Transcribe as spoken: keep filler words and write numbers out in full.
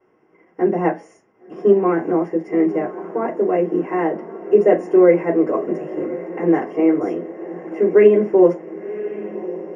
And perhaps he might not have turned out quite the way he had if that story hadn't gotten to him and that family to reinforce